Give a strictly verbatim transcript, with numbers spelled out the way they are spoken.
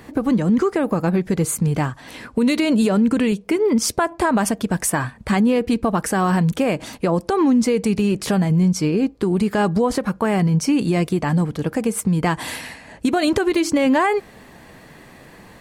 살펴본 연구 결과가 발표됐습니다. 오늘은 이 연구를 이끈 시바타 마사키 박사, 다니엘 피퍼 박사와 함께 어떤 문제들이 드러났는지 또 우리가 무엇을 바꿔야 하는지 이야기 나눠보도록 하겠습니다. 이번 인터뷰를 진행한